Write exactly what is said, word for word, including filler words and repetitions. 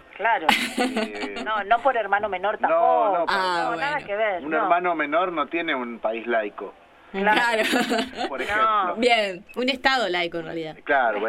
Claro. Eh, no, no por hermano menor tampoco. No, no, ah, no bueno. nada que ver. Un no. hermano menor no tiene un país laico. Claro. Por ejemplo. No. Bien, un estado laico en realidad. Claro, bueno.